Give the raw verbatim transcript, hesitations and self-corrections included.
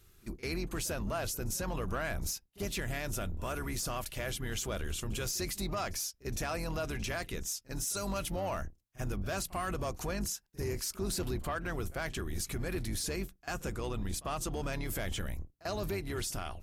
eighty percent less than similar brands. Get your hands on buttery soft cashmere sweaters from just sixty bucks, Italian leather jackets, and so much more. And the best part about Quince, they exclusively partner with factories committed to safe, ethical, and responsible manufacturing. Elevate your style